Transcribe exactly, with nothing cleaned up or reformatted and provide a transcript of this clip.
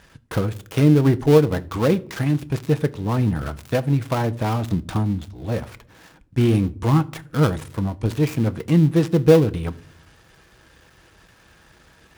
coast came the report of a great Trans-Pacific liner of seventy-five thousand tons lift being brought to Earth from a position of invisibility